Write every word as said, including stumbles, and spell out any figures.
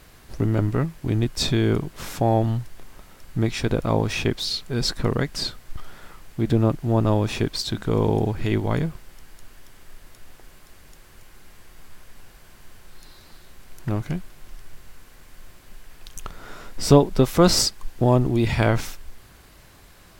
remember we need to form, make sure that our shapes is correct. We do not want our shapes to go haywire. Okay. So the first one we have